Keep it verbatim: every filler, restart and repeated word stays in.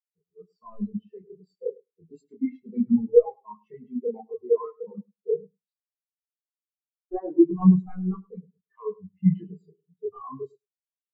the size and shape of the state. The distribution of income and wealth, our changing demography, our economic performance. Then we can understand nothing of current and future decisions without understanding